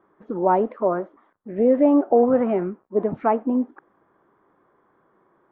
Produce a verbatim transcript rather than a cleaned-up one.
white horse rearing over him with a frightening